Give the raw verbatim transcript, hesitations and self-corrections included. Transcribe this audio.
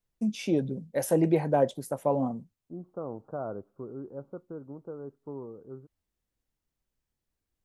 sentido, essa liberdade que você está falando? Então, cara, tipo, eu- essa pergunta, ela é, tipo, eu